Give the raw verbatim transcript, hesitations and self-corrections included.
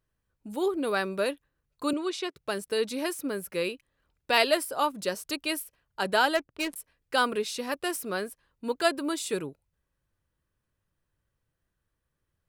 وُہ نومبر کُنوُہ شیتھ پنژتأجی ہَس منٛز گٔیۍ پیلس آف جسٹسکِس عدالت کِس کمرٕ شےٚ ہتھس منٛز مُقدمہٕ شروٗع۔